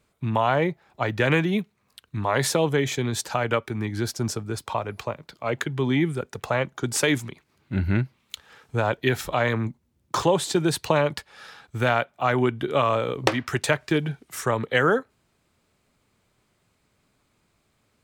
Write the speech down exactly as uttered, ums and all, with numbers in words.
My identity, my salvation is tied up in the existence of this potted plant. I could believe that the plant could save me. Mm-hmm. That if I am close to this plant, that I would uh, be protected from error.